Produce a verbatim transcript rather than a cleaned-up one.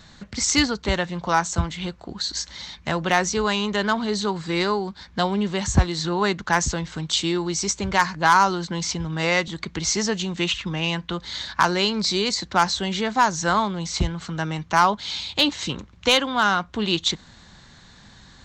É preciso ter a vinculação de recursos. O Brasil ainda não resolveu, não universalizou a educação infantil, existem gargalos no ensino médio que precisa de investimento, além de situações de evasão no ensino fundamental. Enfim, ter uma política